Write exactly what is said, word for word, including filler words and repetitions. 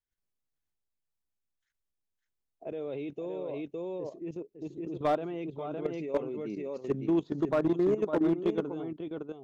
अरे वही तो अरे वही तो इस इस इस, इस, इस बारे में एक बारे में एक कंट्रोवर्सी और हुई थी। और सिद्धू सिद्धू पाजी नहीं है जो कमेंट्री करते हैं कमेंट्री करते हैं